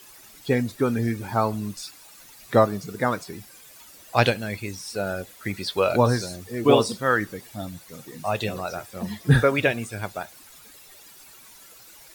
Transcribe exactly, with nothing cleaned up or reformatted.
James Gunn, who helmed Guardians of the Galaxy. I don't know his uh, previous work. Well, his, so. it Will's was a very big fan of Guardians. I didn't like that film, but we don't need to have that